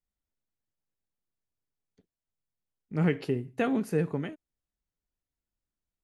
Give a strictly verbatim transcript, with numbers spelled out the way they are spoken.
Ok. Tem algum que você recomenda?